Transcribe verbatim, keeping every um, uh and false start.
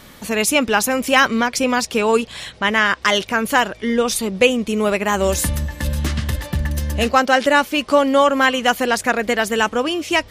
Ceres y en Plasencia, máximas que hoy van a alcanzar los veintinueve grados. En cuanto al tráfico, normalidad en las carreteras de la provincia.